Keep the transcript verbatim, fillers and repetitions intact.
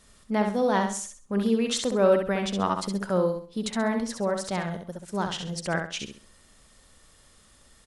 Nevertheless, when he reached the road branching off to the cove, he turned his horse down it with a flush on his dark cheek.